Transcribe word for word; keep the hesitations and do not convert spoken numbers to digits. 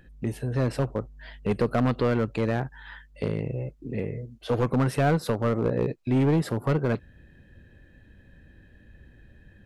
licencia de software. Y tocamos todo lo que era eh, eh, software comercial, software eh, libre y software gratuito.